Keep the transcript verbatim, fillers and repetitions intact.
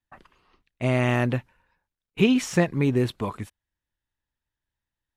And he sent me this book. It's